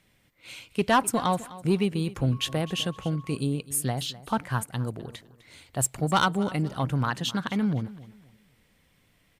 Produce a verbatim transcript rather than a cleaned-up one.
Geht dazu auf w w w punkt schwäbische punkt de slash Podcastangebot. Das Probeabo endet automatisch nach einem Monat.